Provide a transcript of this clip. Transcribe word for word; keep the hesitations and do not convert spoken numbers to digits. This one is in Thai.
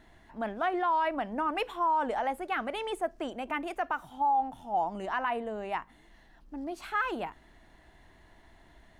เหมือนลอยๆเหมือนนอนไม่พอหรืออะไรสักอย่างไม่ได้มีสติในการที่จะประคองของหรืออะไรเลยอ่ะมันไม่ใช่อ่ะ